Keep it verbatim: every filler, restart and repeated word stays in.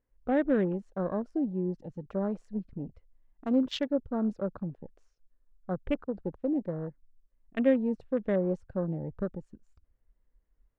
Barberries are also used as a dry sweetmeat and in sugar plums or comfits, are pickled with vinegar, and are used for various culinary purposes.